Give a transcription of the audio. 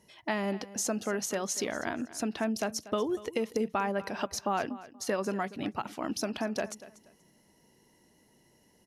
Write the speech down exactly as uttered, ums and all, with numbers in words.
and some sort of sales C R M. Sometimes that's both if they buy like a HubSpot sales and marketing platform. Sometimes that's